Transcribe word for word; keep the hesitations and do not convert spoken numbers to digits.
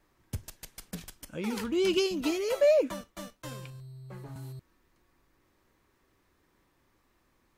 Are you freaking kidding me?